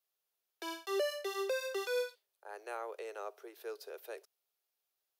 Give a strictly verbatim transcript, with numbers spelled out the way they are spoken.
And now in our pre-filter effects